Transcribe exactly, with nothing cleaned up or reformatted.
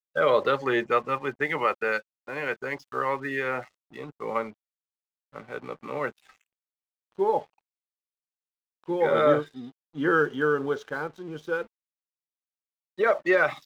Yeah, well, definitely, I'll definitely think about that. Anyway, thanks for all the uh, the info on on heading up north. Cool. Cool. Uh, you're, you're you're in Wisconsin, you said? Yep. Yeah.